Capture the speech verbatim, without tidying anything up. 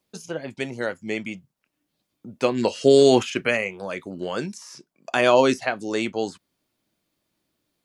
that I've been here, I've maybe done the whole shebang like once. I always have labels